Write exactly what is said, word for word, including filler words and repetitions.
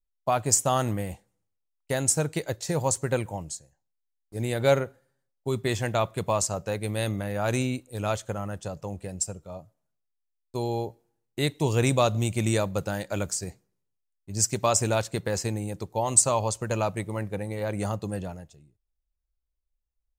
پاکستان میں کینسر کے اچھے ہاسپٹل کون سے ہیں؟ یعنی اگر کوئی پیشنٹ آپ کے پاس آتا ہے کہ میں معیاری علاج کرانا چاہتا ہوں کینسر کا، تو ایک تو غریب آدمی کے لیے آپ بتائیں الگ سے، جس کے پاس علاج کے پیسے نہیں ہیں، تو کون سا ہاسپٹل آپ ریکمینڈ کریں گے یار یہاں تمہیں جانا چاہیے؟